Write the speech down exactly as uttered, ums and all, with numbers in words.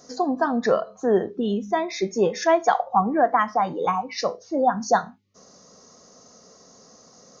送葬者自第三十届摔角黄热大赛以来首次亮相。